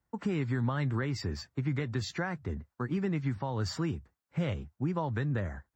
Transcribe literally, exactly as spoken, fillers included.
Okay if your mind races, if you get distracted, or even if you fall asleep. Hey, we've all been there.